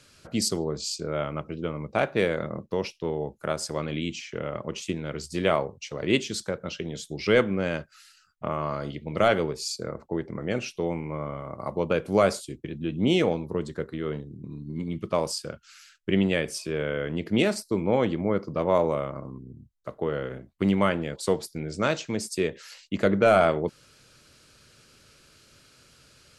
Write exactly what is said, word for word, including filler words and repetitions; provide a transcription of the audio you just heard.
Описывалось на определенном этапе то, что как раз Иван Ильич очень сильно разделял человеческое отношение, служебное. Ему нравилось в какой-то момент, что он обладает властью перед людьми, он вроде как ее не пытался применять не к месту, но ему это давало такое понимание собственной значимости. И когда вот